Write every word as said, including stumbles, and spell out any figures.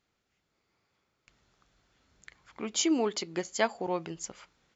включи мультик в гостях у робинсов